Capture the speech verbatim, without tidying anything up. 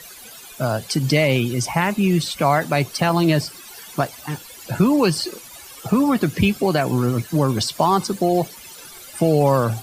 uh, today is have you start by telling us, like, who was, who were the people that were were responsible for